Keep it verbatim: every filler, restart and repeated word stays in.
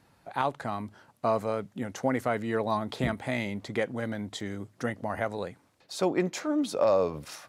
outcome of a you know twenty-five year long campaign to get women to drink more heavily. So in terms of